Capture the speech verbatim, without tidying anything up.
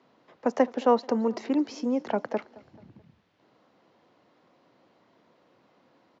поставь пожалуйста мультфильм синий трактор